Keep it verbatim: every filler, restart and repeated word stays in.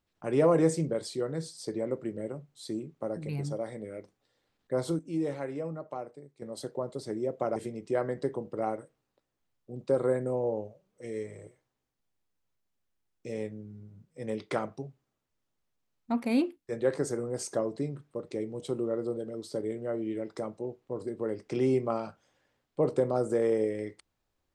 Haría varias inversiones, sería lo primero, sí, para que Bien. empezara a generar casos y dejaría una parte, que no sé cuánto sería, para definitivamente comprar un terreno eh, en, en el campo. Ok. Tendría que hacer un scouting porque hay muchos lugares donde me gustaría irme a vivir al campo por, por el clima, por temas de